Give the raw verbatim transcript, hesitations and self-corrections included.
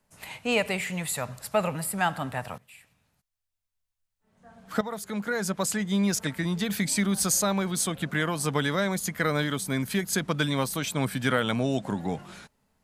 И это еще не все. С подробностями Антон Петрович. В Хабаровском крае за последние несколько недель фиксируется самый высокий прирост заболеваемости коронавирусной инфекцией по Дальневосточному федеральному округу.